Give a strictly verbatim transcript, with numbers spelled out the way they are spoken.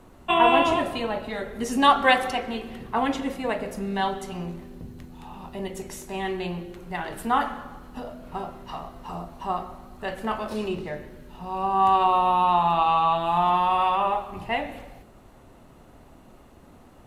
I want you to feel like you're, this is not breath technique, I want you to feel like it's melting and it's expanding down. It's not ha, ha, ha, ha, ha. That's not what we need here. Ha, okay?